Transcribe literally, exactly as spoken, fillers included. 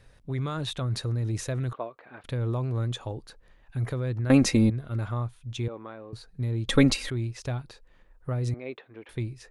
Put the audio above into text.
We marched on till nearly seven o'clock after a long lunch halt and covered nineteen and a half geomiles, nearly twenty-three stat, rising eight hundred feet.